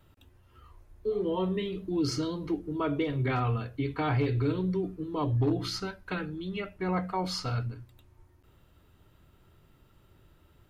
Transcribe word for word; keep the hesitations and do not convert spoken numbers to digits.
Um homem usando uma bengala e carregando uma bolsa caminha pela calçada.